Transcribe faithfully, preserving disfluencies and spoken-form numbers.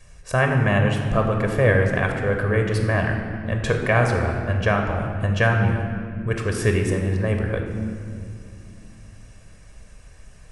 Simon managed public affairs after a courageous manner, and took Gazara and Joppa and Jamnia, which were cities in his neighborhood.